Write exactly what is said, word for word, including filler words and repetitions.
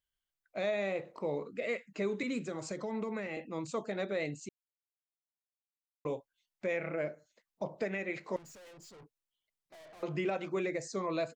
Ecco, che, che utilizzano, secondo me, non so che ne pensi, per ottenere il consenso, eh, al di là di quelle che sono le